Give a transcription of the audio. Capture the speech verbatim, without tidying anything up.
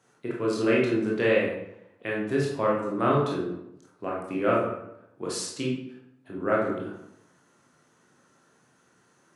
It was late in the day, and this part of the mountain, like the other, was steep and rugged.